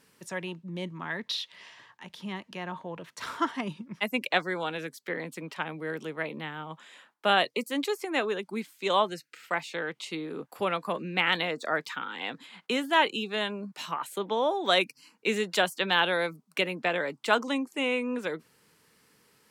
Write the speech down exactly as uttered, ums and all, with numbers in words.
It's already mid-March. I can't get a hold of time. I think everyone is experiencing time weirdly right now. But it's interesting that we like we feel all this pressure to quote unquote manage our time. Is that even possible? Like, is it just a matter of getting better at juggling things? Or